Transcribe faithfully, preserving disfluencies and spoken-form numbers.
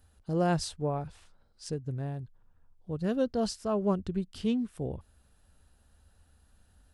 "Alas, wife," said the man, "whatever dost thou want to be king for?"